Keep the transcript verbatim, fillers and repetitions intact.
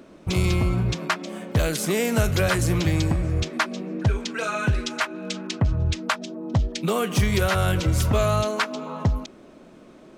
Я с ней на край земли. Ночью я не спал.